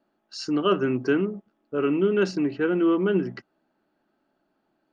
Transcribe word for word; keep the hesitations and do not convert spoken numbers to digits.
Ssenɣaden-ten, rennun-asen kra n waman deg